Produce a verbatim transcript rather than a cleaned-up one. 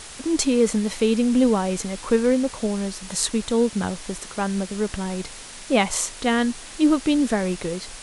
hidden tears in the fading blue eyes and a quiver in the corners of the sweet old mouth as the grandmother replied, "Yes, Dan, you have been very good.